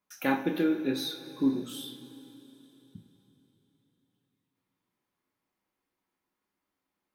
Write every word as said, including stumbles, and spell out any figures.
Capital is Kudus.